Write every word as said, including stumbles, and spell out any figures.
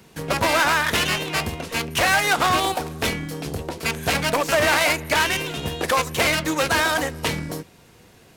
Carry you home. Don't say I ain't got it, because I can't do without it.